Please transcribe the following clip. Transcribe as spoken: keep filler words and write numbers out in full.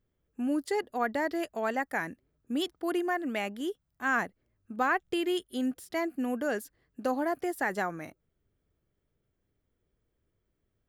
ᱢᱩᱪᱟᱹᱫ ᱚᱨᱰᱟᱨ ᱨᱮ ᱚᱞᱟᱠᱟᱱ ᱢᱤᱫ ᱯᱚᱨᱤᱢᱟᱱ ᱢᱮᱜᱜᱤ ᱟᱨ ᱵᱟᱨ ᱴᱤᱲᱤᱡ ᱤᱱᱥᱴᱮᱞ ᱱᱩᱰᱞᱮᱥ ᱫᱚᱲᱦᱟ ᱛᱮ ᱥᱟᱡᱟᱣ ᱢᱮ ᱾